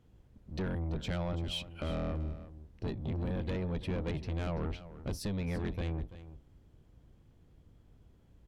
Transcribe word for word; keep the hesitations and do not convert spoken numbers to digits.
during the challenge um, that you win a day in which you have eighteen hours, assuming everything